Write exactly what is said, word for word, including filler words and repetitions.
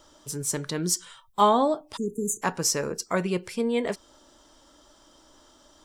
and symptoms. All podcast episodes are the opinion of